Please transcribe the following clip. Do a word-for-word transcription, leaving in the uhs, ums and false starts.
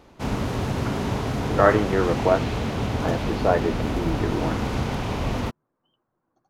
Regarding your request, I have decided to be your warning.